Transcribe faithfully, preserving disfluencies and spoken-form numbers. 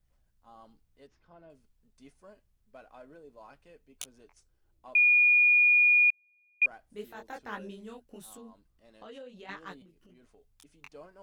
Um, it's kind of different, but I really like it because it's up rap feel to it, um, and it's really beautiful. If you don't know